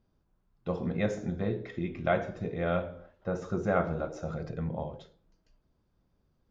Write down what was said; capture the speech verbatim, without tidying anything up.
Doch im Ersten Weltkrieg leitete er das Reservelazarett im Ort.